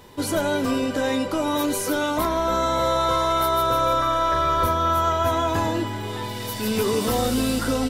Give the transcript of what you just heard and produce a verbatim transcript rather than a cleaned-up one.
dâng thành con sóng, nụ hôn không